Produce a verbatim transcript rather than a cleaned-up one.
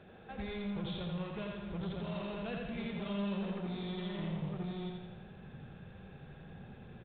و شهادت رسالتی داری.